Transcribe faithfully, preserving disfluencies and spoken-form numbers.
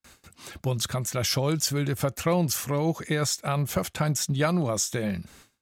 Bundeskanzler Scholz will die Vertrauensfrage erst am fünfzehnten Januar stellen.